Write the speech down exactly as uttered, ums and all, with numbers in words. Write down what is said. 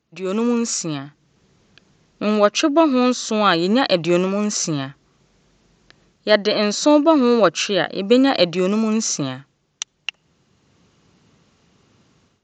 aduonum nsia. Nwɔtwe bɔ ho nson a yenya aduonum nsia. Yɛde nson bɔ ho nwɔtwe a yebenya aduonum nsia.